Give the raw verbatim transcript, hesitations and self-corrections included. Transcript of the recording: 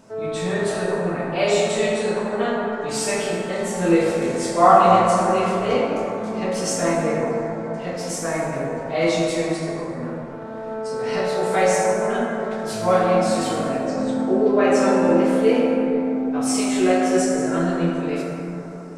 You turn to the corner. As you turn to the corner, you're sinking into the left leg, spiraling into the left leg, hips are staying level, hips are staying level, as you turn to the corner. So the hips will face the corner, this right leg's just relaxed. All the way to under the left leg, our central axis is underneath the left leg.